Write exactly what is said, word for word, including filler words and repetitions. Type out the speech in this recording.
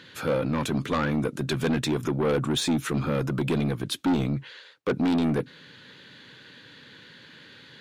her not implying that the divinity of the word received from her the beginning of its being, but meaning that